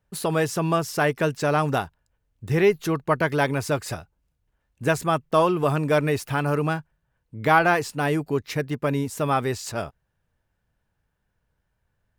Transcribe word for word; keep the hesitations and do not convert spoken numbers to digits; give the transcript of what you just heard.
समयसम्म साइकल चलाउँदा धेरै चोटपटक लाग्न सक्छ, जसमा तौल वहन गर्ने स्थानहरूमा गाडा स्नायुको क्षति पनि समावेश छ।